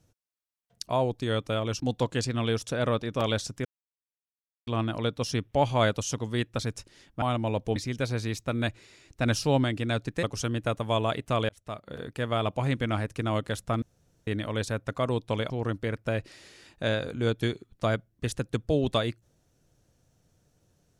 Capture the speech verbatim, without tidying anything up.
autioita, ja olisi, mutta toki siinä oli just se ero, että Italiassa tilanne oli tosi paha, ja tuossa kun viittasit maailmanloppuun, niin siltä se siis tänne, tänne Suomeenkin näytti tehdä, kun se mitä tavallaan Italiasta keväällä pahimpina hetkinä oikeastaan niin oli se, että kadut oli suurin piirtein lyöty tai pistetty puuta